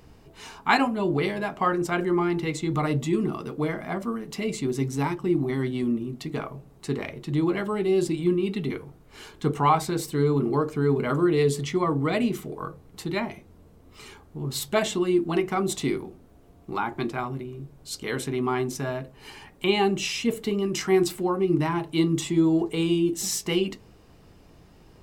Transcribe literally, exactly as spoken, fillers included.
I don't know where that part inside of your mind takes you, but I do know that wherever it takes you is exactly where you need to go today to do whatever it is that you need to do to process through and work through whatever it is that you are ready for today. Well, especially when it comes to lack mentality, scarcity mindset, and shifting and transforming that into a state